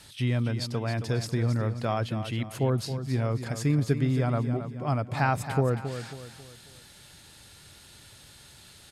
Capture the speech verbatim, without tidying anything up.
G M in Stellantis, the owner of Dodge and Jeep. Ford's, you know, seems to be on a on a path toward